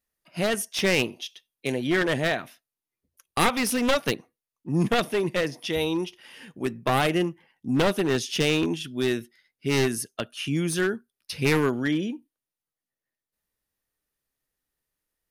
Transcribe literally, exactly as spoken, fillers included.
has changed in a year and a half? Obviously nothing. Nothing has changed with Biden. Nothing has changed with his accuser, Tara Reade.